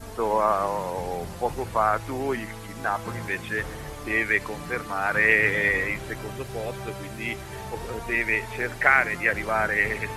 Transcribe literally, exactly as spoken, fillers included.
poco fa tu, il, il Napoli invece deve confermare il secondo posto, quindi deve cercare di arrivare